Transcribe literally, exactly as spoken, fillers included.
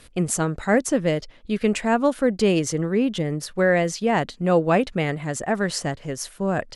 In some parts of it, you can travel for days in regions where as yet no white man has ever set his foot.